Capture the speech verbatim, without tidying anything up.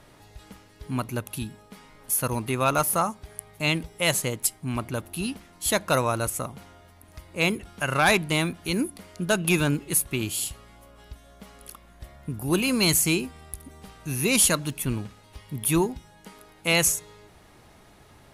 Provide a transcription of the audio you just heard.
मतलब कि सरौंदे वाला सा, एंड एस एच मतलब कि शक्कर वाला सा, and write them in the given space. गोली में से वे शब्द चुनो जो एस